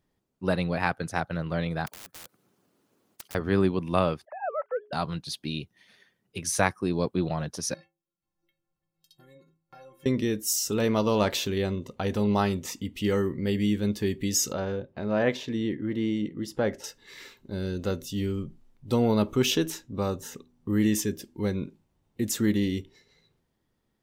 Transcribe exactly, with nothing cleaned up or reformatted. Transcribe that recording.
letting what happens happen and learning that. I really would love the album just be exactly what we wanted to say. I mean, I don't think it's lame at all, actually, and I don't mind E P or maybe even two E Ps. Uh, and I actually really respect uh, that you don't want to push it, but release it when it's really